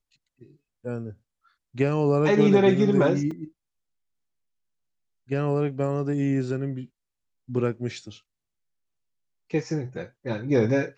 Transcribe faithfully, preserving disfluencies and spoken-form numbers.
Yani genel olarak En öyle. iyilere Benim de girmez. iyi genel olarak bana da iyi izlenim bi- bırakmıştır. Kesinlikle. Yani yine de